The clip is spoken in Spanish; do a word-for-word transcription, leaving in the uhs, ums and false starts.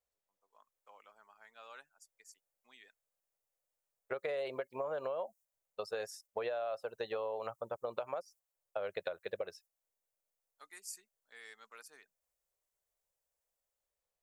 junto con todos los demás Vengadores, así que sí, muy bien. Creo que invertimos de nuevo, entonces voy a hacerte yo unas cuantas preguntas más, a ver qué tal, ¿qué te parece? Ok, sí, eh, me parece bien.